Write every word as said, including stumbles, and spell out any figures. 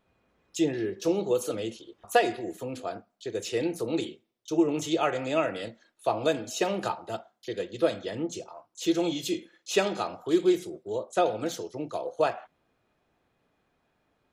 近日，中国自媒体再度疯传这个前总理朱镕基二零零二年访问香港的这个一段演讲，其中一句“香港回归祖国，在我们手中搞坏”，